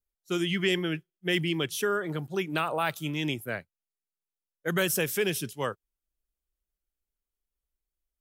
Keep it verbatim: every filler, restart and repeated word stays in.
so that you be, may be mature and complete, not lacking anything. Everybody say, finish its work.